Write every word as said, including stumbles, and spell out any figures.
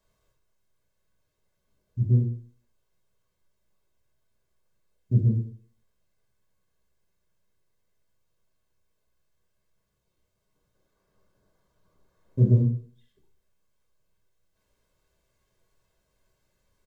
Hı hı. Hı hı. Hı hı.